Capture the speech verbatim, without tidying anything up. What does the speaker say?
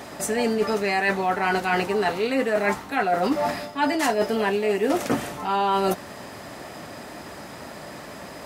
ഇന്നിപ്പോൾ വേറെ ബോർഡറാണ് കാണിക്കുന്നത്. നല്ലൊരു റെഡ് കളറും അതിനകത്ത് നല്ലൊരു